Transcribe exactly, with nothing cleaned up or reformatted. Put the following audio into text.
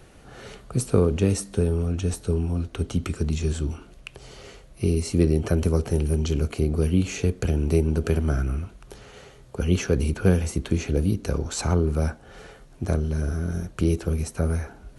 Questo gesto è un gesto molto tipico di Gesù e si vede tante volte nel Vangelo che guarisce prendendo per mano. Guarisce o addirittura restituisce la vita o salva dal Pietro che stava